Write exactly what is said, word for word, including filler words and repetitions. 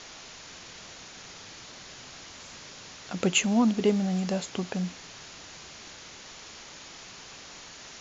а почему он временно недоступен